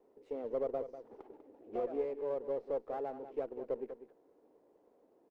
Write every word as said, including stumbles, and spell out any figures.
अच्छे हैं, जबरदस्त। ये भी एक और दो सौ काला मुखिया कबूतर भी